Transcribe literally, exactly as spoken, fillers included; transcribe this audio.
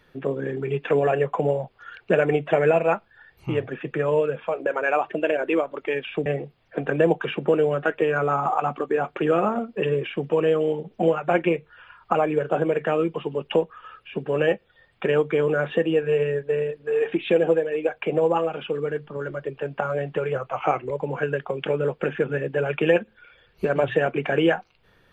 tanto del ministro Bolaños como de la ministra Belarra, y en principio de, de manera bastante negativa, porque supone, entendemos que supone un ataque a la, a la propiedad privada, eh, supone un, un ataque a la libertad de mercado y, por supuesto, supone, creo que una serie de, de, de decisiones o de medidas que no van a resolver el problema que intentan, en teoría, atajar, ¿no? Como es el del control de los precios de, del alquiler, y además se aplicaría